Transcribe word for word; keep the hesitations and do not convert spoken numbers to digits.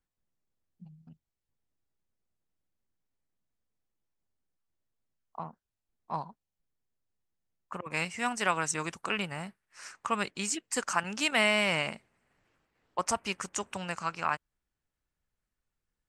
음, 어, 어. 그러게. 휴양지라 그래서 여기도 끌리네. 그러면 이집트 간 김에 어차피 그쪽 동네 가기가 아니,